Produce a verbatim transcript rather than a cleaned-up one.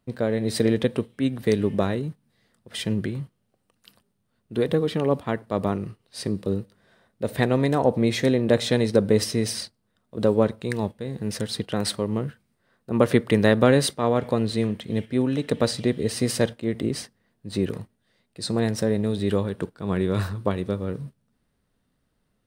current is related to peak value by option B. Do it a question all of hard paban simple. The phenomena of mutual induction is the basis of the working of a answer C transformer. Number fifteen. The average power consumed in a purely capacitive A C circuit is zero. Kisuma answer eno zero hoy tukka mariba pariba paru.